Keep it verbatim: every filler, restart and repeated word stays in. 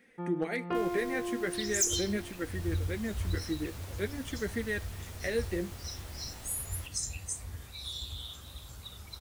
Du må ikke bruge den her type affiliate, og den her type affiliate, og den her type affiliate, og den her type affiliate. Alle dem